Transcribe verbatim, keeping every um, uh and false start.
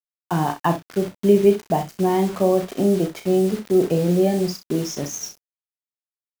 uh, abruptly with Batman caught in between the two alien species.